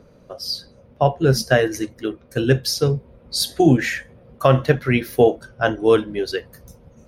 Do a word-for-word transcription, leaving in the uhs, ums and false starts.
Popular styles include calypso, spooge, contemporary folk and world music.